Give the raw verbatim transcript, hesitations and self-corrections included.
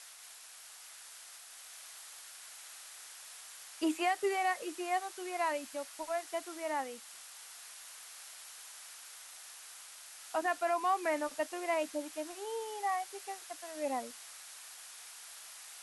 Y si ella tuviera, y si ella no te hubiera dicho, pues, ¿qué te hubiera dicho? O sea, pero más o menos, ¿qué te hubiera dicho? Dije, mira, es que, ¿qué te hubiera dicho?